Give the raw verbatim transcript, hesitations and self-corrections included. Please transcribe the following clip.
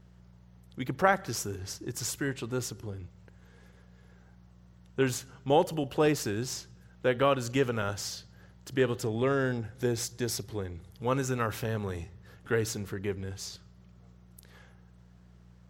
We can practice this. It's a spiritual discipline. There's multiple places that God has given us to be able to learn this discipline. One is in our family, grace and forgiveness.